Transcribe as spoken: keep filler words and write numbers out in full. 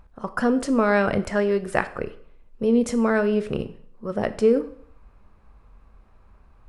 I'll come tomorrow and tell you exactly. Maybe tomorrow evening. Will that do?